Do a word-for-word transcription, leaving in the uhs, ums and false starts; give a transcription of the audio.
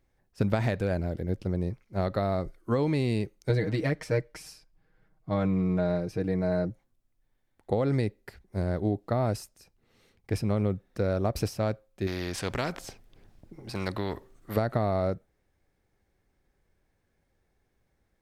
see on vähe tõenäoline, ütleme nii. Aga Rome'i, The X X on selline kolmik U K-st, kes on olnud lapsest saati sõbrad. See on nagu väga